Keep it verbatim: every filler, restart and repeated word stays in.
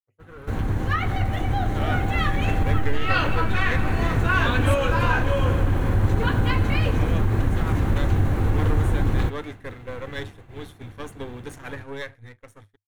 الواد اللي كان رمى عيش موز في الفصل وداس عليها وقعت ان هي كسر